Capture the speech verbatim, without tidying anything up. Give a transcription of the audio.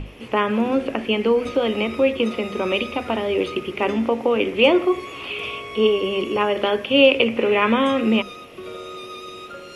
Estamos haciendo uso del network en Centroamérica para diversificar un poco el riesgo. Eh, la verdad que el programa me